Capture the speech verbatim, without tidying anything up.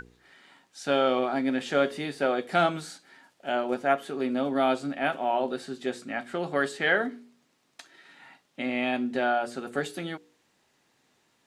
So I'm going to show it to you. So it comes uh, with absolutely no rosin at all. This is just natural horsehair. And uh, so the first thing you